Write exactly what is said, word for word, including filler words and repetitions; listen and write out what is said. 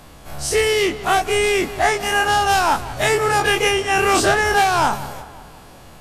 Sí, aquí en Granada, en una pequeña Rosaleda.